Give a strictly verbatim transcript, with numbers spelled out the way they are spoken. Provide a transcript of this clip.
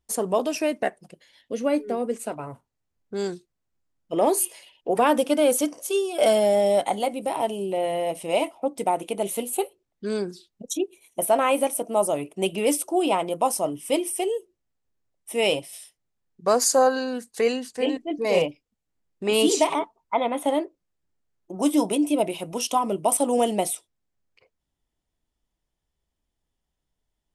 بصل بودرة، شويه بابريكا، وشويه مم. توابل سبعه. مم. خلاص. وبعد كده يا ستي آه قلبي بقى الفراخ، حطي بعد كده الفلفل. مم. ماشي. بس انا عايزه الفت نظرك، نجرسكو يعني بصل فلفل فراخ. بصل فلفل فلفل فراخ. فراخ. في ماشي. بقى انا مثلا جوزي وبنتي ما بيحبوش طعم البصل وملمسه.